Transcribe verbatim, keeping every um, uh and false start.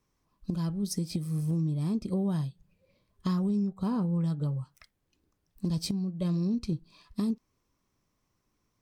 ng'abuuza ekivuvuumira nti owaayi awenyuka awoolagawa nga kimuddamu nti